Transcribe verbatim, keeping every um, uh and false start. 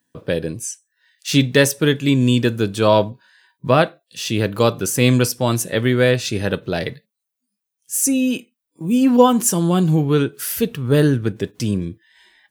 parents. She desperately needed the job, but she had got the same response everywhere she had applied. See, we want someone who will fit well with the team.